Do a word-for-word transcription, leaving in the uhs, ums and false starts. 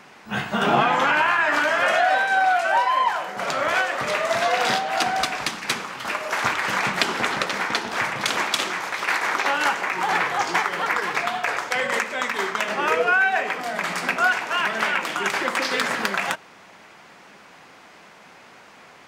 All right, all right. Thank you, thank you. All right. Let's get some instruments.